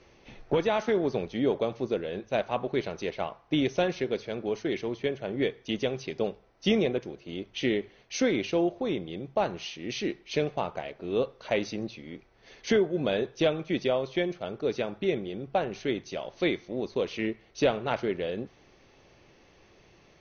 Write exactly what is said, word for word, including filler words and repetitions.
国家税务总局有关负责人在发布会上介绍，第三十个全国税收宣传月即将启动。今年的主题是税收惠民办实事，深化改革开新局。税务部门将聚焦宣传各项便民办税缴费服务措施，向纳税人